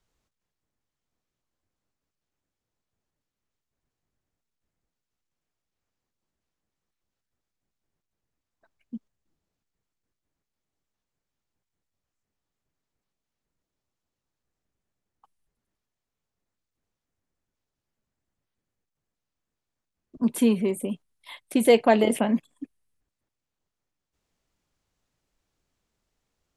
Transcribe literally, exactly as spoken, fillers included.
Sí, sí, sí. Sí sé cuáles son.